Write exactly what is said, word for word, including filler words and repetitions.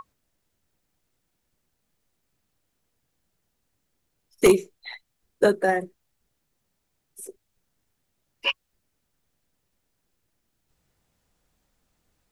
Sí, total.